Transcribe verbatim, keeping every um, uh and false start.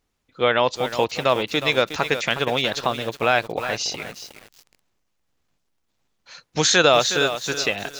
歌，然后从头听到尾，就那个他跟权志龙演唱那个 Black 我还行。不是的，是之前